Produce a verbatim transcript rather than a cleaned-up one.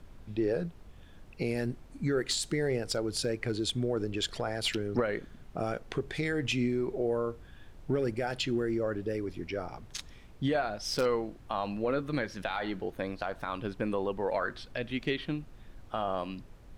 did, and your experience, I would say, because it's more than just classroom, right, uh, prepared you or really got you where you are today with your job? Yeah, so um, one of the most valuable things I found has been the liberal arts education. Um,